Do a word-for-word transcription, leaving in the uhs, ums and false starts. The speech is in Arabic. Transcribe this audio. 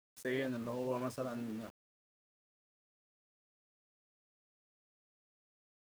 نفسيا اللي هو مثلا